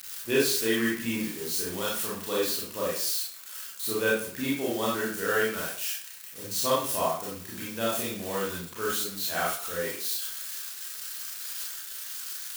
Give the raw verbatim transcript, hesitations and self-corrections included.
This they repeated as they went from place to place, so that the people wondered very much, and some thought them to be nothing more than persons half crazed.